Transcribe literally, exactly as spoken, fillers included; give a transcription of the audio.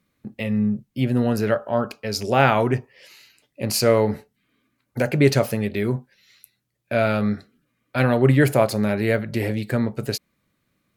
and even the ones that are, aren't as loud. And so that could be a tough thing to do. Um, I don't know. What are your thoughts on that? Do you have, do, have you come up with this?